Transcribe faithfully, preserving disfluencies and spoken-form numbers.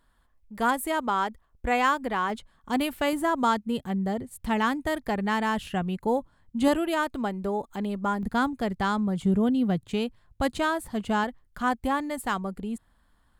ગાઝિયાબાદ, પ્રયાગરાજ અને ફૈઝાબાદની અંદર સ્થળાંતર કરનારા શ્રમિકો, જરૂરિયાતમંદો અને બાંધકામ કરતા મજૂરોની વચ્ચે પચાસ હજાર ખાદ્યાન્ન સામગ્રી